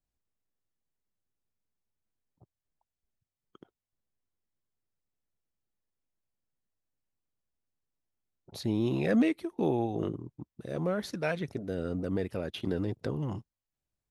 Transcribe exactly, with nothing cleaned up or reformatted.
Sim, é meio que o, é a maior cidade aqui da, da América Latina, né? Então,